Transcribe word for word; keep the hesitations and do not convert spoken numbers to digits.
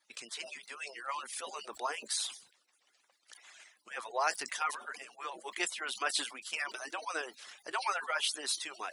to continue doing your own fill in the blanks. We have a lot to cover, and we'll we'll get through as much as we can. But I don't want to I don't want to rush this too much.